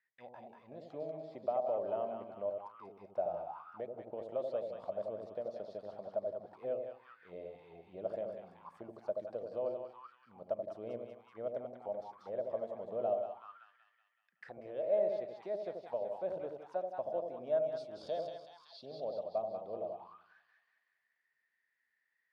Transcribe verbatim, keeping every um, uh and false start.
אין שום סיבה בעולם לקנות את המקבוק אר שלוש עשרה עם חמש מאות ושתים עשרה שיש לכם את המקבוק אר, יהיה לכם אפילו קצת יותר זול עם אותם ביצועים, ואם אתם כבר ב-אלף וחמש מאות דולר, כנראה שכסף כבר הופך להיות קצת פחות עניין בשבילכם, שימו עוד ארבע מאות דולר.